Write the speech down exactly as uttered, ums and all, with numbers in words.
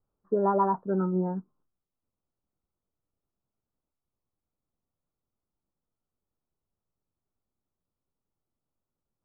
fiel a la gastronomía.